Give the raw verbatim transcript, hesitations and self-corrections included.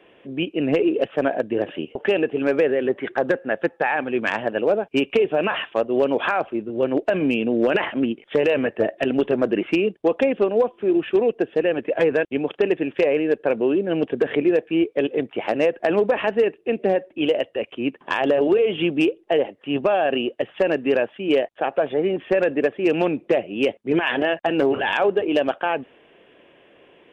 بإنهاء السنة الدراسية. وكانت المبادئ التي قادتنا في التعامل مع هذا الوضع هي كيف نحفظ ونحافظ ونؤمن ونحمي سلامة المتمدرسين، وكيف نوفر شروط السلامة أيضا لمختلف الفاعلين التربويين المتدخلين في الامتحانات. المباحثات انتهت إلى التأكيد على واجب اعتبار السنة الدراسية تسعة عشر عشرين سنة دراسية منتهية، بمعنى أنه لا عودة إلى مقاعد